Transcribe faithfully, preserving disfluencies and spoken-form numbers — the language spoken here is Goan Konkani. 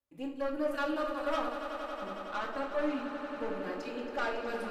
लग्न जाल्लो खरो, आतां कळ्ळी भोगनाची ही काळी बाजू.